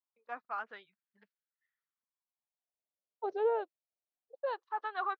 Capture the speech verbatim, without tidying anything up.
应该发生一次。我觉得，就是他真的会